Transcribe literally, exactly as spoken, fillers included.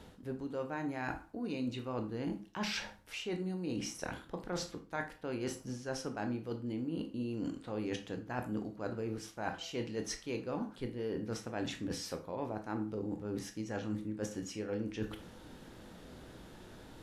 wybudowania ujęć wody aż w siedmiu miejscach. Po prostu tak to jest z zasobami wodnymi i to jeszcze dawny układ województwa siedleckiego, kiedy dostawaliśmy z Sokołowa, tam był Wojewódzki Zarząd Inwestycji Rolniczych.